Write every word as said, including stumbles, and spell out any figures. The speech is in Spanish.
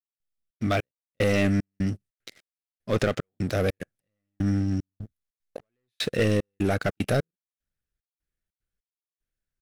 Vale. Eh, otra pregunta, a ver. ¿Cuál es eh, la capital?